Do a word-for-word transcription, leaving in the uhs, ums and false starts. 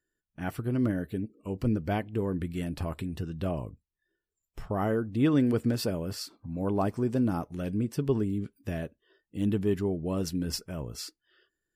African American opened the back door and began talking to the dog. Prior dealing with Miss Ellis, more likely than not, led me to believe that individual was Miss Ellis.